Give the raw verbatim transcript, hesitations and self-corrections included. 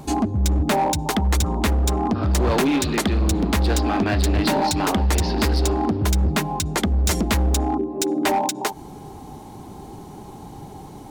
Well, we usually do Just My Imagination, Smiling Faces is all.